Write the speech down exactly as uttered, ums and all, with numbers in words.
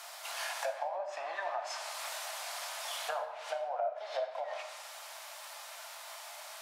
Det får väl se, Jonas. Ja, men våra tio kommer.